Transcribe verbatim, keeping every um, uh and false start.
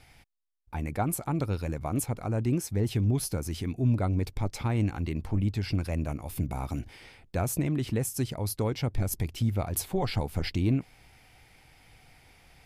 Eine ganz andere Relevanz hat allerdings, welche Muster sich im Umgang mit Parteien an den politischen Rändern offenbaren. Das nämlich lässt sich aus deutscher Perspektive als Vorschau verstehen